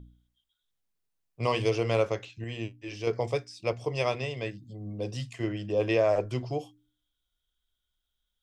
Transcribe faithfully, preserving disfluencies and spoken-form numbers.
Non, il va jamais à la fac. Lui, j'ai- en fait, la première année, il m'a il m'a dit qu'il est allé à deux cours.